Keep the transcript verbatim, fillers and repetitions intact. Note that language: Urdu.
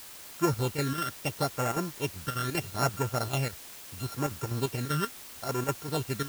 کہ ہوٹل میں اب تک کا قیام ایک بیان خواب جیسا رہا ہے جس میں گندے کمرے ہیں اور الیکٹریکل فٹنگ